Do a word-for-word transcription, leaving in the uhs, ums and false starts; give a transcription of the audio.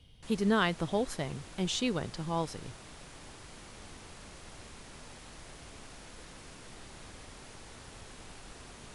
He denied the whole thing, and she went to Halsey.